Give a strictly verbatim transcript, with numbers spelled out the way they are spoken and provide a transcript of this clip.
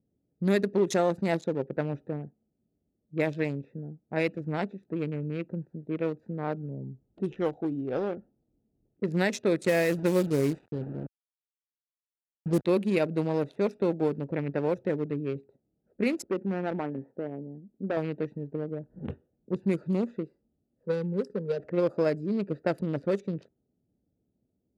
Но это получалось не особо, потому что я женщина. А это значит, что я не умею концентрироваться на одном. Ты что, охуела? Это значит, что у тебя СДВГ еще. В итоге я обдумала все, что угодно, кроме того, что я буду есть. В принципе, это мое нормальное состояние. Да, у меня точно СДВГ. Усмехнувшись своим мыслям, я открыла холодильник и, встав на носочки,